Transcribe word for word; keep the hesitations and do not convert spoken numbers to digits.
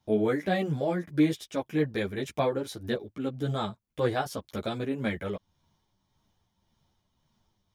Ovaltine malt based chocolate beverage powder सद्या उपलब्ध ना, तो ह्या सप्तका मेरेन मेळटलो.